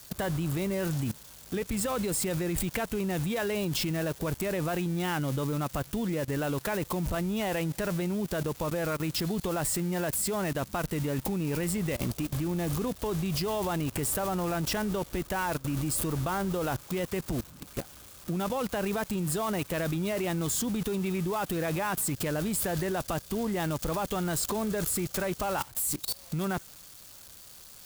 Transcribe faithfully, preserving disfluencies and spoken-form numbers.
di venerdì. L'episodio si è verificato in via Lenci, nel quartiere Varignano, dove una pattuglia della locale compagnia era intervenuta dopo aver ricevuto la segnalazione da parte di alcuni residenti di un gruppo di giovani che stavano lanciando petardi disturbando la quiete pubblica. Una volta arrivati in zona, i carabinieri hanno subito individuato i ragazzi che alla vista della pattuglia hanno provato a nascondersi tra i palazzi. Non appena